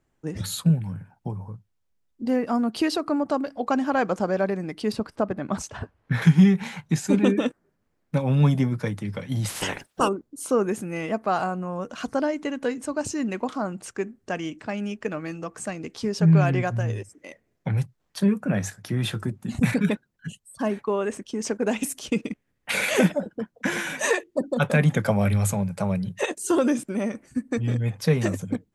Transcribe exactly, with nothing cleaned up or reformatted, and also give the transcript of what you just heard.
え、です。そうなんや。はいはで、あの、給食も食べ、お金払えば食べられるんで、給食食べてました。い。え、それ、な思い出深いというか、いいっすね。そう、そうですね。やっぱ、あの、働いてると忙しいんで、ご飯作ったり、買いに行くのめんどくさいんで、給うんうんう食はありがたいでん。すね。あ、めっちゃ良くないですか、給食って。最高です。給食大好き。当たりとかもありますもんね、たまに。そうですね。えーめっちゃいいな、それ。